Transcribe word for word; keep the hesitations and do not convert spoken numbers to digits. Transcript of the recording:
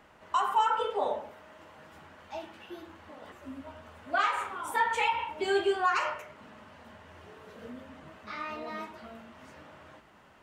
Or four people? Eight people. What subject do you like? I like